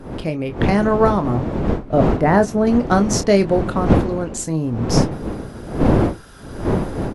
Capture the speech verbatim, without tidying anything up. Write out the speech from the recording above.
came a panorama of dazzling, unstable confluent scenes.